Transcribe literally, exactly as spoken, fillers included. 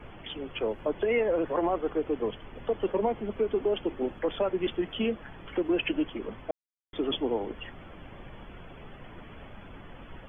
Нічого. Оце є формат закритого доступу. Тобто в форматі закритого доступу посади дістають ті, хто ближче до тіла. Це заслуговують.